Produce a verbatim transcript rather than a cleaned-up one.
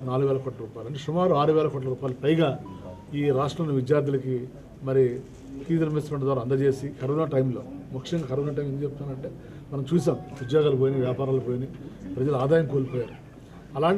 నాలుగు వేల కోట్ల రూపాయలు అంటే సుమారు ఆరు వేల కోట్ల రూపాయలు పైగా ఈ రాష్ట్రంలో విద్యార్థులకి మరి ఫీజు రియంబర్స్మెంట్ ద్వారా అందజేసి కరోనా టైంలో ముఖ్యంగా కరోనా టైం ఎందుకు చెప్తానంటే మనం చూసాం ఉద్యోగాలు పోయినాయి, వ్యాపారాలు పోయినాయి, ప్రజలు ఆదాయం కోల్పోయారు. అలాంటి